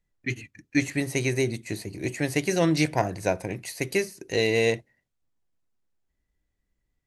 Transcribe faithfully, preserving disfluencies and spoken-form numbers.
Üç- üç bin sekiz değil, üç yüz sekiz. üç bin sekiz onun Jeep hali zaten. üç yüz sekiz e,